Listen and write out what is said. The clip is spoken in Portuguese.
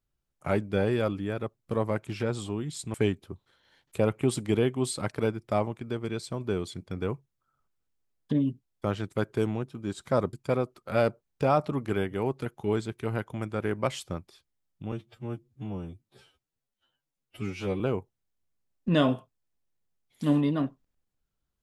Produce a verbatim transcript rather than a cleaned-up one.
A ideia ali era provar que Jesus não foi feito, que era o que os gregos acreditavam que deveria ser um deus, entendeu? Sim. Então a gente vai ter muito disso. Cara, literatura, é, teatro grego é outra coisa que eu recomendaria bastante. Muito, muito, muito. Tu já leu? Não, não li não.